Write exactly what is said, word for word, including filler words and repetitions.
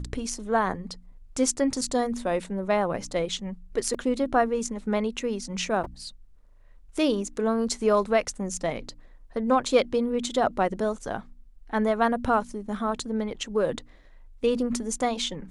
piece of land, distant a stone's throw from the railway station, but secluded by reason of many trees and shrubs. These, belonging to the old Rexton estate, had not yet been rooted up by the builder, and there ran a path through the heart of the miniature wood, leading to the station,